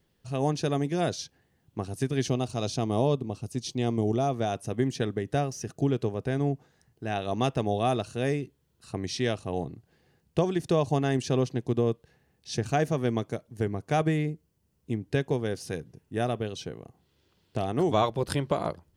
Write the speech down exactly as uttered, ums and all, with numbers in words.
האחרון של המגרש. מחצית ראשונה חלשה מאוד, מחצית שנייה מעולה, והעצבים של ביתר שיחקו לטובתנו להרמת המורל אחרי חמישי האחרון. טוב לפתוח עונה עם שלוש נקודות, שחיפה ומק... ומכבי עם טקו והפסד. יאללה באר שבע. תענוג. כבר פותחים פער.